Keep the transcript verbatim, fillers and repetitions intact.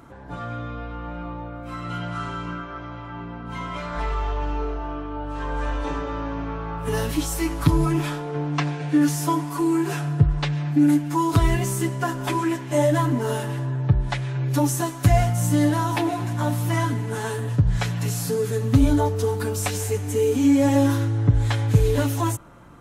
La vie s'écoule, le sang coule, mais pour elle c'est pas cool, elle a mal. Dans sa tête c'est la ronde infernale. Des souvenirs l'entendent comme si c'était hier. Et la phrase